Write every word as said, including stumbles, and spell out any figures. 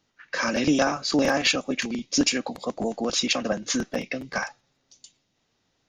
卡雷利亚苏维埃社会主义自治共和国国旗上的文字被更改。